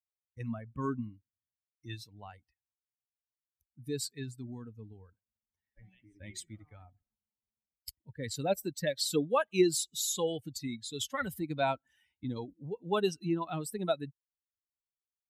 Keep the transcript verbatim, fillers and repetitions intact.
and my burden is light. This is the word of the Lord. Thanks be to God. Okay, so that's the text. So what is soul fatigue? So I was trying to think about, you know, what is, you know, I was thinking about the